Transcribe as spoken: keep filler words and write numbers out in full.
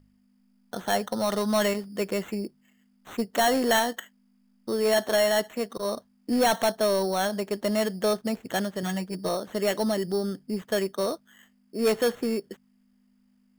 O sea, hay como rumores de que si, si Cadillac pudiera traer a Checo y a Pato O'Ward, de que tener dos mexicanos en un equipo sería como el boom histórico, y eso sí